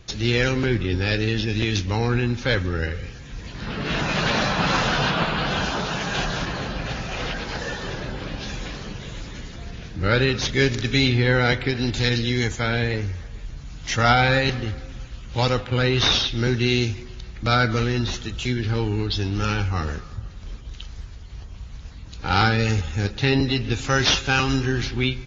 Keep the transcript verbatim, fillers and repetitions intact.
D L Moody, and that is that he was born in February. But it's good to be here. I couldn't tell you if I tried what a place Moody Bible Institute holds in my heart. I attended the first Founders Week